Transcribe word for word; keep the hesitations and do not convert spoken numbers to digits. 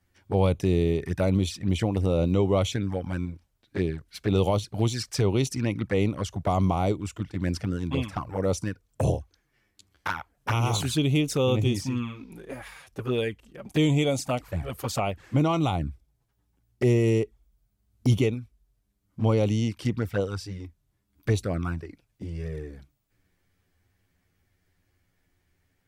hvor at, øh, der er en, en mission, der hedder No Russian, hvor man øh, spillede ros- russisk terrorist i en enkelt bane, og skulle bare meje uskyldige mennesker ned i en mm. lufthavn, hvor det var sådan et, åh, ah, ah, jeg synes i det hele taget, det er sådan, ja, det ved jeg ikke, jamen, det er jo en helt anden snak ja. for sig. Men online, øh, igen, må jeg lige kigge med fladet og sige, bedste online-del i... Øh,